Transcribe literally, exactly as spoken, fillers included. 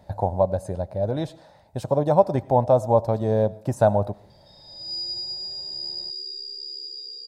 ahova beszélek erről is. És akkor ugye a hatodik pont az volt, hogy kiszámoltuk